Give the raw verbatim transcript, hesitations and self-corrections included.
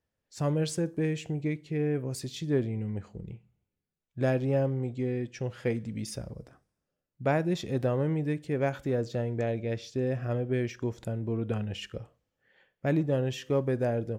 سامرست بهش میگه که واسه چی داری اینو میخونی؟ لری هم میگه چون خیلی بی سوادم. بعدش ادامه میده که وقتی از جنگ برگشته همه بهش گفتن برو دانشگاه. ولی دانشگاه به درد